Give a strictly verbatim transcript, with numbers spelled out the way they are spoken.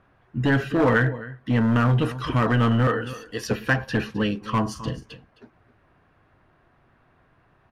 Therefore, the amount of carbon on Earth is effectively constant.